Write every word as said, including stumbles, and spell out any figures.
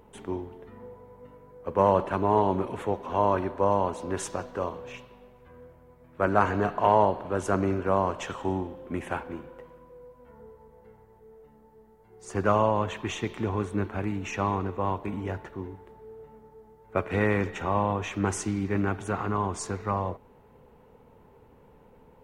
بود و با تمام افقهای باز نسبت داشت و لحن آب و زمین را چه خوب می‌فهمید. صداش به شکل حزن پریشان واقعیت بود و پلک‌هاش مسیر نبض عناصر را